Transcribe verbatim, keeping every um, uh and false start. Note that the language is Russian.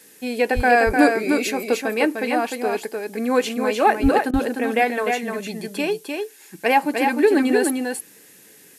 И я такая, я такая ну, ну, еще в тот еще момент поняла, что, поняла, что это не очень мое, но это нужно это прям реально очень любить детей. детей. А я хоть а и люблю, но не, на... не, на...